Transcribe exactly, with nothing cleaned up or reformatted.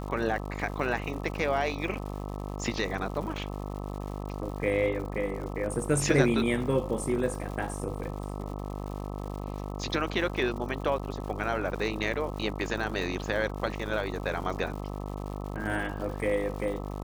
con la, con la gente que va a ir si llegan a tomar. Ok, ok, ok. O sea, estás sí, previniendo o sea, tú... posibles catástrofes. Si yo no quiero que de un momento a otro se pongan a hablar de dinero y empiecen a medirse a ver cuál tiene la billetera más grande. Ah, ok, ok.